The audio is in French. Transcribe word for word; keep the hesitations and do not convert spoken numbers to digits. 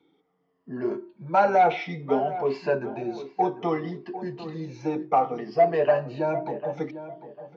Le Malachigan possède des otolithes utilisés par les Amérindiens pour confectionner